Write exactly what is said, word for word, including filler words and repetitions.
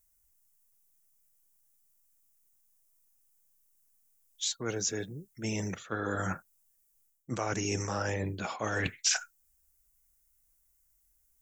So what does it mean for body, mind, heart,